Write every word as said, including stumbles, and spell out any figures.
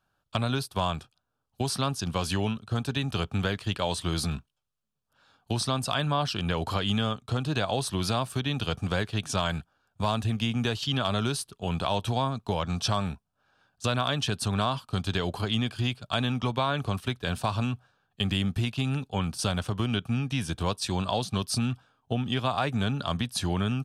Analyst warnt, Russlands Invasion könnte den Dritten Weltkrieg auslösen. Russlands Einmarsch in der Ukraine könnte der Auslöser für den Dritten Weltkrieg sein, warnt hingegen der China-Analyst und Autor Gordon Chang. Seiner Einschätzung nach könnte der Ukraine-Krieg einen globalen Konflikt entfachen, in dem Peking und seine Verbündeten die Situation ausnutzen, um ihre eigenen Ambitionen